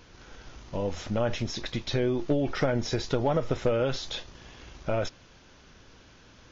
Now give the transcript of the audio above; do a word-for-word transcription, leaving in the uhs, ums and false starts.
of nineteen sixty-two, all transistor, one of the first. Uh,